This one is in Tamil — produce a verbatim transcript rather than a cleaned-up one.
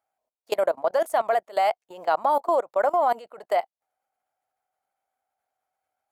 என்னோட முதல் சம்பளத்துல எங்க அம்மாவுக்கு ஒரு புடவை வாங்கி கொடுத்த.